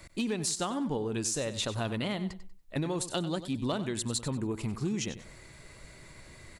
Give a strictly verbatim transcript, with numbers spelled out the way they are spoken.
Even Stamboul, it is said, shall have an end, and the most unlucky blunders must come to a conclusion.